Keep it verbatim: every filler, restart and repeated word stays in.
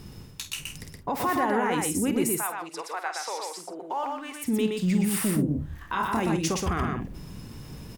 Ofada rice wey dey serve with ofada sauce go always make you full after you chop am.